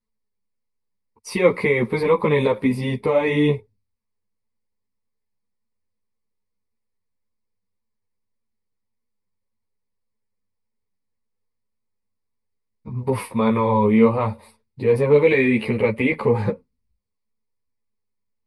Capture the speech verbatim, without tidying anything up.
Sí, o que pues uno con el lapicito ahí. Uf, mano, vieja. Yo a ese juego le dediqué un ratico.